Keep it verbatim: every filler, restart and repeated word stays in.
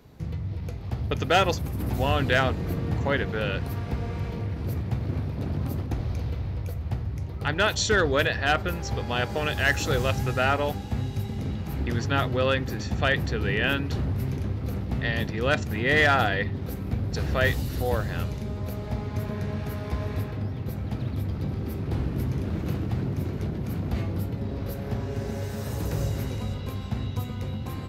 But the battle's wound down quite a bit. I'm not sure when it happens, but my opponent actually left the battle. He was not willing to fight to the end, and he left the A I to fight for him.